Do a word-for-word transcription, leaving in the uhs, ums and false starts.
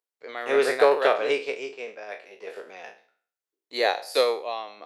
Am I remembering It was a goat cup, but he came, he came back a different man. Yeah, so um,